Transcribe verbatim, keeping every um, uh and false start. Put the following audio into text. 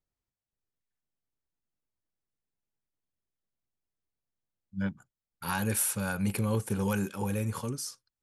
عارف آه، ميكي ماوث اللي هو الاولاني خالص.